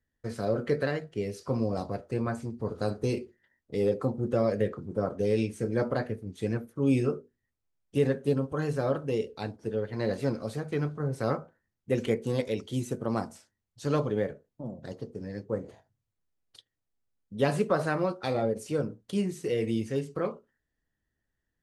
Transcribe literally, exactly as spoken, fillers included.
procesador que trae, que es como la parte más importante eh, del computador, del computador, del celular para que funcione fluido, tiene, tiene un procesador de anterior generación, o sea, tiene un procesador del que tiene el quince Pro Max. Eso es lo primero, Oh, hay que tener en cuenta. Ya si pasamos a la versión quince, eh, dieciséis Pro,